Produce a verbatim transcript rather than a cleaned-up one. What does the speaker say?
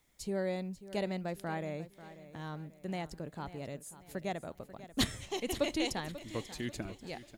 tour in, get them in by Friday. Um, then they have to go to copy edits. Forget about book one. It's book two time. Book two time. Yeah.